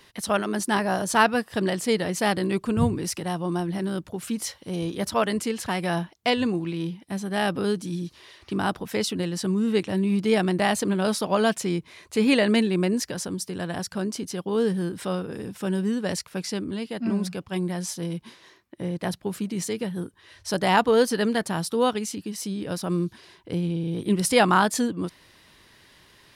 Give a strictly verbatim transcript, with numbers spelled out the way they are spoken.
Jeg tror, når man snakker cyberkriminalitet, og især den økonomiske, der hvor man vil have noget profit, øh, jeg tror, den tiltrækker alle mulige. Altså der er både de, de meget professionelle, som udvikler nye idéer, men der er simpelthen også roller til, til helt almindelige mennesker, som stiller deres konti til rådighed for, øh, for noget hvidvask, for eksempel, ikke? At mm. nogen skal bringe deres... Øh, deres profit i sikkerhed. Så der er både til dem, der tager store risici, og som øh, investerer meget tid.